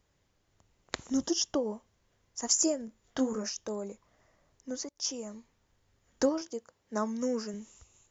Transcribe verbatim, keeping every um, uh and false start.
ну ты что совсем дура что ли ну зачем дождик нам нужен